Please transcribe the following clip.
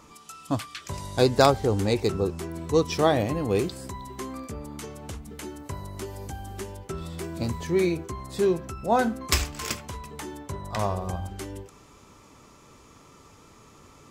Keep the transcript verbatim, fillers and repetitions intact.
Huh. I doubt he'll make it, but we'll try anyways. In three, two, one. Ah.